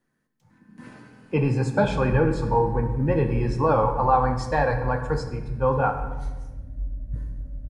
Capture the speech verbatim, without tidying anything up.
It is especially noticeable when humidity is low, allowing static electricity to build up.